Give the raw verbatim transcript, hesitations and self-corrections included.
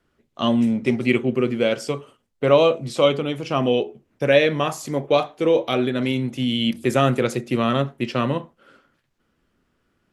ha un tempo di recupero diverso, però di solito noi facciamo tre, massimo quattro allenamenti pesanti alla settimana, diciamo,